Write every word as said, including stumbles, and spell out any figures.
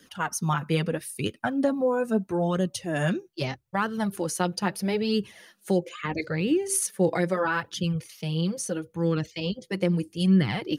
subtypes might be able to fit under more of a broader term. Yeah, rather than four subtypes, maybe four categories, for overarching themes, sort of broader themes, but then within that it